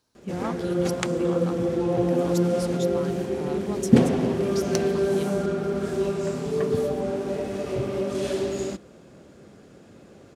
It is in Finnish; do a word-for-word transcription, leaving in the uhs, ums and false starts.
Joo. Kiinnostaa tilata ostamassa jostain ruotsalaisen blogista.